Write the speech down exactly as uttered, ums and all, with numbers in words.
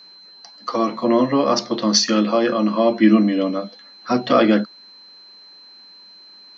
کارکنان را از پتانسیل‌های آنها بیرون می‌راند، حتی اگر